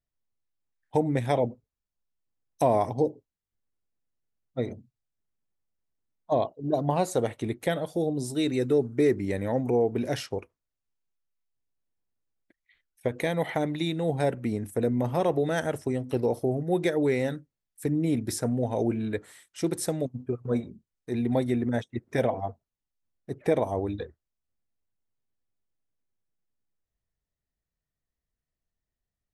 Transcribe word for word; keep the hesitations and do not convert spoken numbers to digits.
هم هرب. اه هو. ايوه. اه لا، ما هسه بحكي لك، كان اخوهم صغير يا دوب بيبي، يعني عمره بالاشهر. فكانوا حاملينه وهاربين، فلما هربوا ما عرفوا ينقذوا اخوهم، وقع وين؟ في النيل بسموها، او ال... شو بتسموها انتوا المي؟ اللي مي اللي ماشي، الترعة. الترعة ولا؟